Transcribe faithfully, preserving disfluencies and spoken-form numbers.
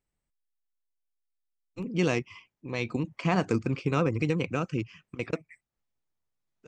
Ừm, với lại mày cũng khá là tự tin khi nói về những cái nhóm nhạc đó thì mày có